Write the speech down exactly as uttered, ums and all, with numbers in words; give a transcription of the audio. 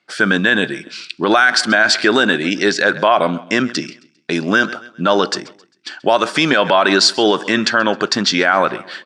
femininity. Relaxed masculinity is at bottom empty, a limp nullity, while the female body is full of internal potentiality,